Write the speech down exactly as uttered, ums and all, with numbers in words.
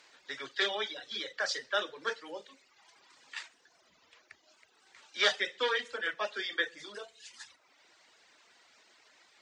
de que usted hoy allí está sentado con nuestro voto y aceptó esto en el pacto de investidura,